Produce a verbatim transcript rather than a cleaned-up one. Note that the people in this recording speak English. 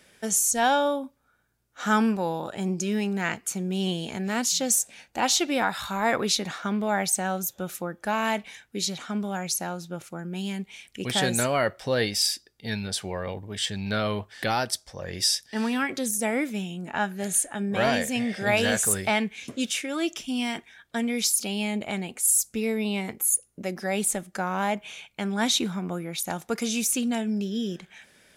was so humble in doing that to me. And that's just, that should be our heart. We should humble ourselves before God. We should humble ourselves before man. Because we should know our place in this world. We should know God's place. And we aren't deserving of this amazing right, grace. Exactly. And you truly can't understand and experience the grace of God unless you humble yourself, because you see no need